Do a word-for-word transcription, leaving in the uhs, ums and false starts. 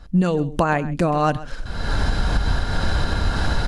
No, by God.